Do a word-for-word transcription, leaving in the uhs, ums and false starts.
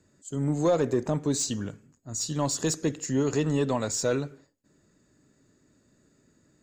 Se mouvoir était impossible, un silence respectueux régnait dans la salle.